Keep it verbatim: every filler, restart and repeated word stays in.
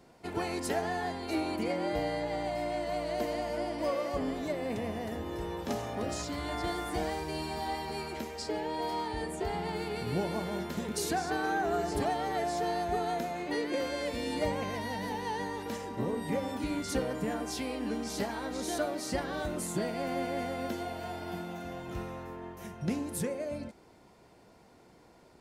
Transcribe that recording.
会这一点，我学着在你爱里沉醉，我撤退，我愿意这条情路相守相随，你最。